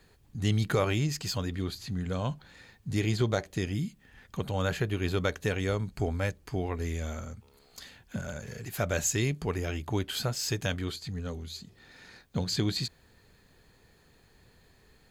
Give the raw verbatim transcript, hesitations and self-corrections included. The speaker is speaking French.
des mycorhizes, qui sont des biostimulants, des rhizobactéries. Quand on achète du rhizobacterium pour mettre pour les, euh, euh, les fabacées, pour les haricots et tout ça, c'est un biostimulant aussi. Donc, c'est aussi